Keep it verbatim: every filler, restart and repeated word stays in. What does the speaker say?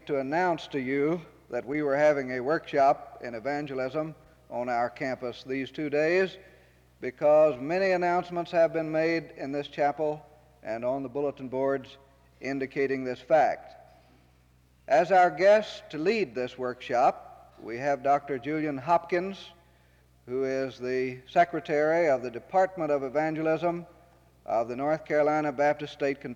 to announce to you that we were having a workshop in evangelism on our campus these two days because many announcements have been made in this chapel and on the bulletin boards indicating this fact. As our guest to lead this workshop, we have Doctor Julian Hopkins, who is the Secretary of the Department of Evangelism of the North Carolina Baptist State Convention.